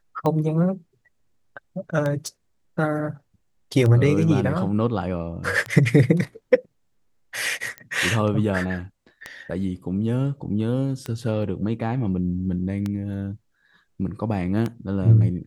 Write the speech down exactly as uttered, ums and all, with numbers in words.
Không nhớ. Ờ, ờ, chiều mình đi cái Ừ mà gì anh đó. không nốt lại rồi. Vậy thôi bây giờ nè, tại vì cũng nhớ cũng nhớ sơ sơ được mấy cái mà mình mình đang ờ, mình có bàn á, nên Ừ. là ngày